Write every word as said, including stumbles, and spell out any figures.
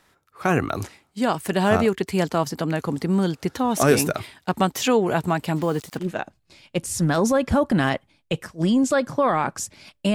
skärmen. Ja, för det här ja. har vi gjort ett helt avsnitt om när det kommer till multitasking. Ja, just det. Att man tror att man kan både titta på... It smells like coconut, it cleans like Clorox, and